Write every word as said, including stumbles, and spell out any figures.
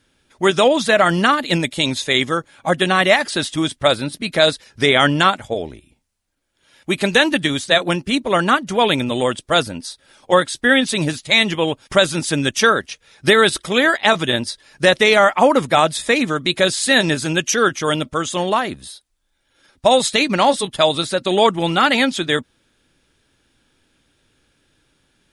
where those that are not in the king's favor are denied access to his presence because they are not holy. We can then deduce that when people are not dwelling in the Lord's presence or experiencing his tangible presence in the church, there is clear evidence that they are out of God's favor because sin is in the church or in the personal lives. Paul's statement also tells us that the Lord will not answer their